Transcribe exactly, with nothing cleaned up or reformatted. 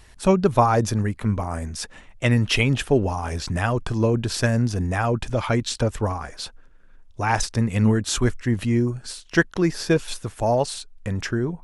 So it divides and recombines, and in changeful wise now to low descends, and now to the heights doth rise. Last in inward swift review, strictly sifts the false and true,